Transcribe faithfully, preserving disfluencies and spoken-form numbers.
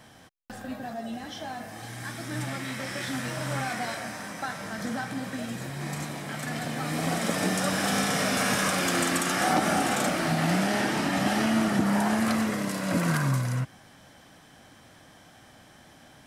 Pripravený na šach. Ako sme hovorili, bezpečná východná rada, pak máte zapnutý a preveroval